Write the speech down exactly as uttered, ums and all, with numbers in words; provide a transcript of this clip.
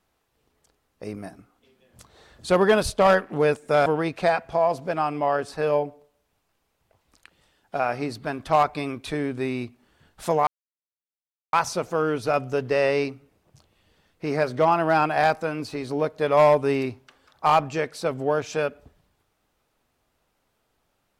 Amen. So we're going to start with uh, a recap. Paul's been on Mars Hill. Uh, he's been talking to the philosophers of the day. He has gone around Athens. He's looked at all the objects of worship.